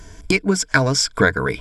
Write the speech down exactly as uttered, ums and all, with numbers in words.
It was Alice Greggory.